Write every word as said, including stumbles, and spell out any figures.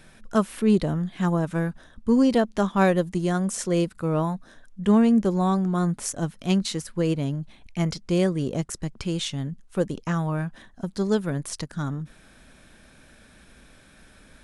of freedom, however, buoyed up the heart of the young slave girl during the long months of anxious waiting and daily expectation for the hour of deliverance to come.